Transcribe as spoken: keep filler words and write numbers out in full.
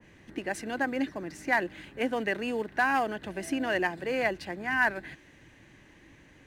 sino también es comercial, es donde Río Hurtado, nuestros vecinos de Las Breas, el Chañar.